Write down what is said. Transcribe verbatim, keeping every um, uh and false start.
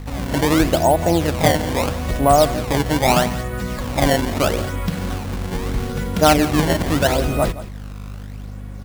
and believe that all things are perishable, love, faith, and God, and in the grave. God is in this and God is light.